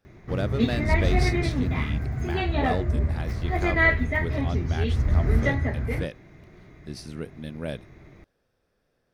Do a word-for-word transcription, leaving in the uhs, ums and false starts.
Whatever men's basics you need, Mack Weldon has you covered with unmatched comfort and fit. This is written in red.